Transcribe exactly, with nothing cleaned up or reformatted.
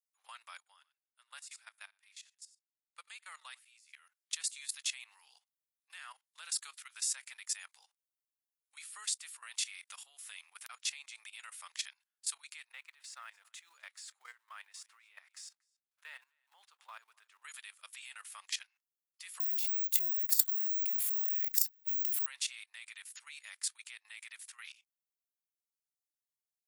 one by one, unless you have that patience. But make our life easier, just use the chain rule. Now, let us go through the second example. We first differentiate the whole thing without changing the inner function, so we get negative sine of two x squared minus three x. Then, multiply with the derivative of the inner function. Differentiate two x squared, we get four x, and differentiate negative three x, we get negative three.